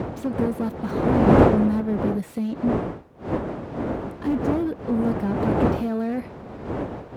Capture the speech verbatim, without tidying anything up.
So those left behind will never be the same. I did look up Doctor Taylor.